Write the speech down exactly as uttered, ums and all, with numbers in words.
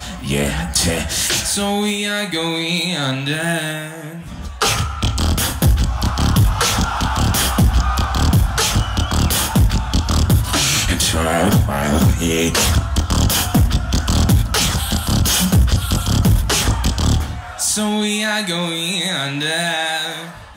Yeah, yeah. So we are going under. Try to find me. So we are going under.